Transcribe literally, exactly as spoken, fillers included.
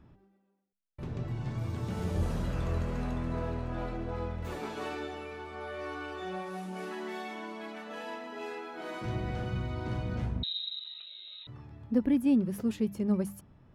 Добрый день, вы слушаете новости